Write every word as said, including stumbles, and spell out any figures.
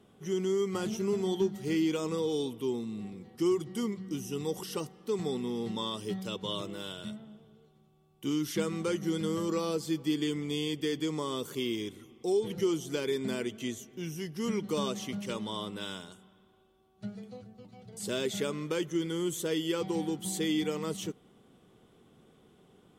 Günü məcnun olub heyranı oldum, gördüm üzün oxşatdım onu mahitəbanə. Düşənbə günü razi dilimni dedim axir, ol gözləri nərgiz, üzü gül qaşı kəmanə. Səhşənbə günü səyyad olub seyrana çıx.